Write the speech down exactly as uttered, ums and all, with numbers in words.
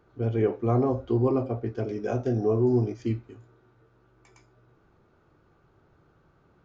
Berrioplano obtuvo la capitalidad del nuevo municipio.